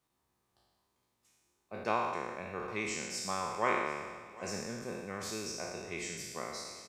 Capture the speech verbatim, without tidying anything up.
A doctor and her patient smiled brightly as an infant nurses at the patient's breast.